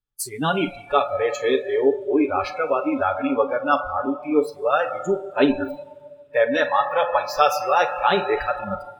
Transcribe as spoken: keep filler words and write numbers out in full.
સેનાની ટીકા કરે છે તેઓ કોઈ રાષ્ટ્રવાદી લાગણી વગરના ભાડૂતીઓ સિવાય બીજું કંઈ નથી. તેમને માત્ર પૈસા સિવાય કાંઈ દેખાતું નથી.